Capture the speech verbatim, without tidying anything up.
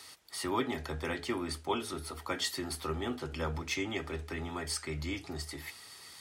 Сегодня кооперативы используются в качестве инструмента для обучения предпринимательской деятельности